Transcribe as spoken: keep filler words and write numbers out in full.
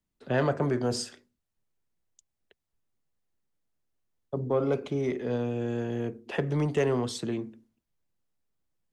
ايام ما كان بيمثل. طب بقول لك ايه، أه بتحب مين تاني ممثلين؟